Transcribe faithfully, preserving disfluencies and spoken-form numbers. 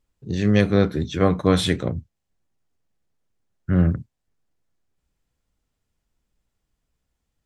人脈だと一番詳しいかも。うん。